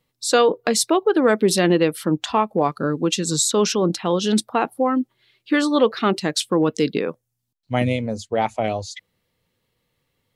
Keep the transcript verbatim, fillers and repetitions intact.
So I spoke with a representative from TalkWalker, which is a social intelligence platform. Here's a little context for what they do. My name is Raphael.